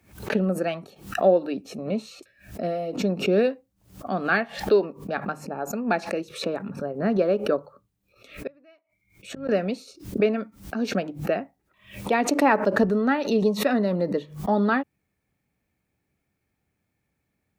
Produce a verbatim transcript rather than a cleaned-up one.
kırmızı renk olduğu içinmiş. E, çünkü onlar doğum yapması lazım. Başka hiçbir şey yapmalarına gerek yok. Ve bir de şunu demiş, benim hoşuma gitti. Gerçek hayatta kadınlar ilginç ve önemlidir. Onlar